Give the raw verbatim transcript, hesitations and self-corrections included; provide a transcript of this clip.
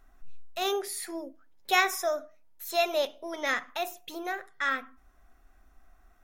En su caso tiene una espina "A".